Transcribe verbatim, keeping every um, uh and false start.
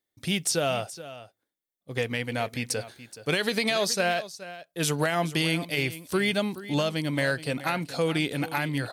pizza. pizza. Okay, maybe okay, not maybe pizza, not pizza, but everything, but else, everything that else that is around is being around a freedom-loving American. American. I'm Cody, I'm Cody, and I'm your